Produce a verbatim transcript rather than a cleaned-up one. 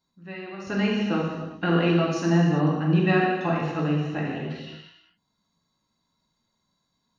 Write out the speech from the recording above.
Fe wasanaethodd fel Aelod Seneddol a nifer o etholaethau eraill.